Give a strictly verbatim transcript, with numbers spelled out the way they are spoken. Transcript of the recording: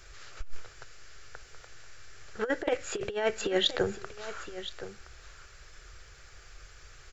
Выбрать себе одежду.